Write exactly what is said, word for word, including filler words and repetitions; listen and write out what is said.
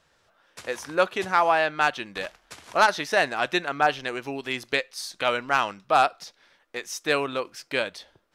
It's looking how I imagined it. Well, actually saying that, I didn't imagine it with all these bits going round, but it still looks good.